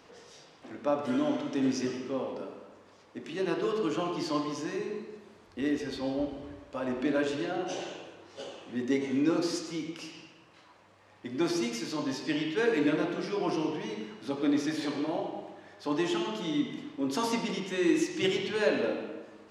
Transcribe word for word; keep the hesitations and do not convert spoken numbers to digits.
Le pape dit non, tout est miséricorde. Et puis il y en a d'autres gens qui sont visés, et ce ne sont pas les pélagiens, mais des gnostiques. Les gnostiques, ce sont des spirituels, et il y en a toujours aujourd'hui, vous en connaissez sûrement. Ce sont des gens qui ont une sensibilité spirituelle,